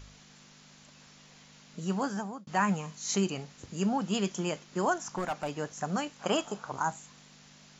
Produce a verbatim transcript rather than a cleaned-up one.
Его зовут Даня Ширин, ему девять лет, и он скоро пойдет со мной в третий класс.